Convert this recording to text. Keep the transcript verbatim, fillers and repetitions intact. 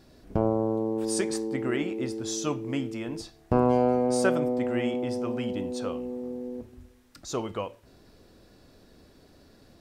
Sixth degree is the sub-mediant. Seventh degree is the leading tone. So we've got